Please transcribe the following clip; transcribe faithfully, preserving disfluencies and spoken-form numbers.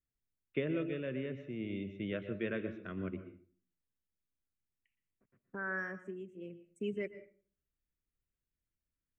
¿Qué es lo que él haría si, si ya supiera que se va a morir? Ah, sí, sí, sí sé.